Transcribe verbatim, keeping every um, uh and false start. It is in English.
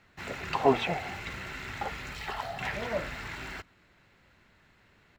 Get closer.